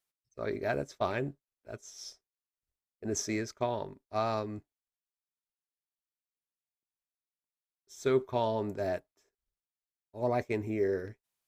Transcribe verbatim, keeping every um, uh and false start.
That's all you got. That's fine. That's and the sea is calm. Um, so calm that all I can hear